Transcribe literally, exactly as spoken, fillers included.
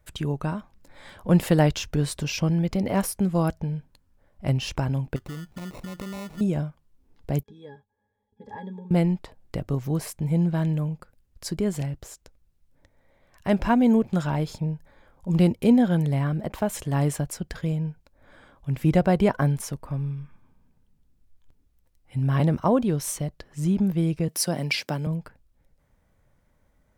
Yoga und vielleicht spürst du schon mit den ersten Worten, Entspannung beginnt manchmal genau hier, bei dir, mit einem Moment der bewussten Hinwendung zu dir selbst. Ein paar Minuten reichen, um den inneren Lärm etwas leiser zu drehen und wieder bei dir anzukommen. In meinem Audioset Sieben Wege zur Entspannung